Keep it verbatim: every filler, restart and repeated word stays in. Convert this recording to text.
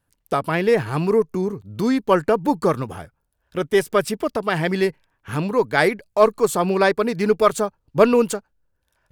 तपाईँले हाम्रो टुर दुईपल्ट बुक गर्नुभयो र त्यसपछि पो तपाईँ हामीले हाम्रो गाइड अर्को समूहलाई पनि दिनुपर्छ भन्नुहुन्छ।